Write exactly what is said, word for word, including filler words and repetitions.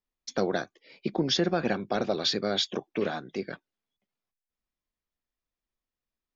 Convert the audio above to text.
restaurat i conserva gran part de la seva estructura antiga.